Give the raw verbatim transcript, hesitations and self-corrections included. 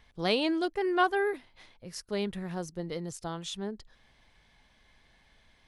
"Plain-looking, mother?" exclaimed her husband in astonishment.